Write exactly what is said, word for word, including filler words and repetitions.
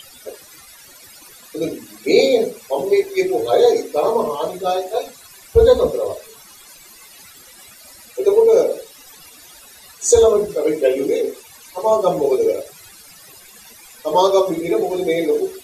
මේ මම මේ කියපු අය ඉතාම හානිදායකයි ප්‍රජාතන්ත්‍රවාදී. එතකොට ඉස්සලම අපි බැලුවේ සමාගම් මොකද කරන්නේ? සමාගම් විදිහට මොකද මේ ලොකු